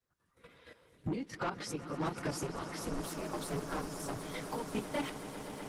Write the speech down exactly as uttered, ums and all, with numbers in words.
Nyt kaksikko matkasi Maximushevosen kanssa kohti tähtiä.